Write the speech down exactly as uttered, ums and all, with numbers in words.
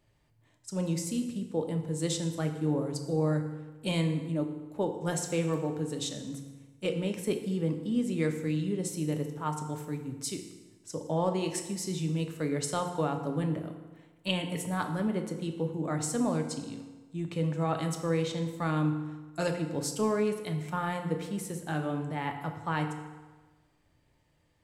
So when you see people in positions like yours or in, you know, quote, less favorable positions, it makes it even easier for you to see that it's possible for you too. So all the excuses you make for yourself go out the window. And it's not limited to people who are similar to you. You can draw inspiration from other people's stories and find the pieces of them that apply to